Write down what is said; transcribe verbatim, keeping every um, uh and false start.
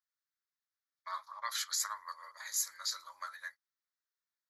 ما ما اعرفش، بس انا ب- ب- بحس الناس اللي هم اللي هناك